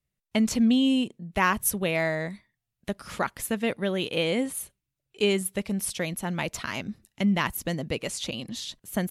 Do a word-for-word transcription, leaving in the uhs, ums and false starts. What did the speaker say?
And to me, that's where the crux of it really is, is the constraints on my time. And that's been the biggest change since